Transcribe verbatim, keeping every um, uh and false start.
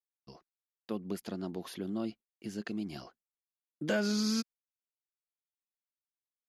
Тот быстро набух слюной и закаменел. «Да ж...»